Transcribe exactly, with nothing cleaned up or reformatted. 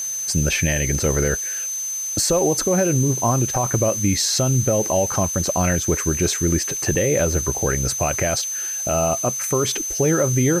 and the shenanigans over there. So let's go ahead and move on to talk about the Sun Belt All-Conference honors, which were just released today as of recording this podcast. Uh, up first, Player of the Year